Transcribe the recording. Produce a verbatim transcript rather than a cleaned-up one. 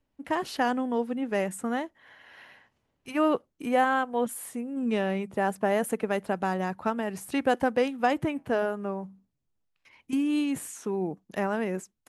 encaixar num novo universo, né? E, o, e a mocinha, entre aspas, essa que vai trabalhar com a Meryl Streep, ela também vai tentando. Isso, ela mesma.